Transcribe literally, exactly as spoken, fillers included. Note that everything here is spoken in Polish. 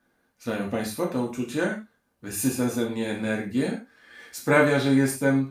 Znają Państwo to uczucie? Wysysa ze mnie energię, sprawia, że jestem